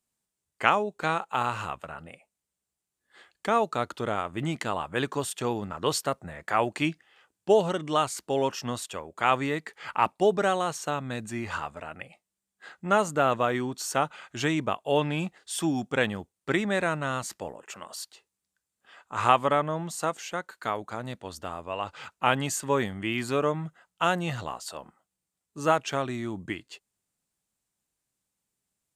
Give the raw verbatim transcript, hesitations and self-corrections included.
Kávka a havrany. Kávka, ktorá vynikala veľkosťou nad ostatné kávky, pohrdla spoločnosťou kaviek a pobrala sa medzi havrany. Nazdávajúc sa, že iba oni sú pre ňu primeraná spoločnosť. Havranom sa však kávka nepozdávala ani svojim výzorom, ani hlasom. Začali ju biť.